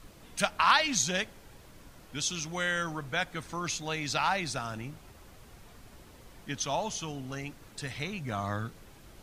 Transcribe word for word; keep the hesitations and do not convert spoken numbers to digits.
to Isaac. This is where Rebekah first lays eyes on him. It's also linked to Hagar